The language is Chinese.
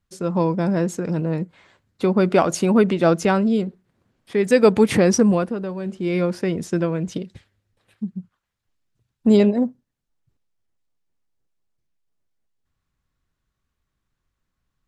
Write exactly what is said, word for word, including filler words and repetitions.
时候，刚开始可能就会表情会比较僵硬，所以这个不全是模特的问题，也有摄影师的问题。你呢？